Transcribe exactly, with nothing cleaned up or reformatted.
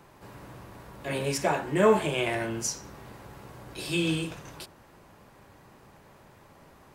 I mean, he's got no hands. He